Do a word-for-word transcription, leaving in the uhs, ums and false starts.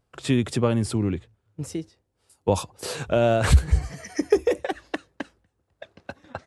كنتي كنتي باغيني نسولو لك نسيت واخا